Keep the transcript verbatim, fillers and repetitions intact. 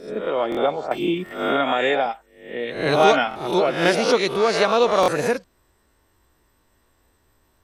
Lo ayudamos aquí de una manera eh, humana. Me has dicho que tú has llamado para ofrecer